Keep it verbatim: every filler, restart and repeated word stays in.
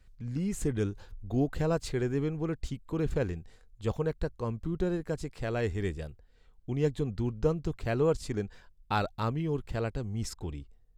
লি Siddle "গো" খেলা ছেড়ে দেবেন বলে ঠিক করে ফেলেন যখন একটা কম্পিউটারের কাছে খেলায় হেরে যান। উনি একজন দুর্দান্ত খেলোয়াড় ছিলেন আর আমি ওঁর খেলাটা মিস করি।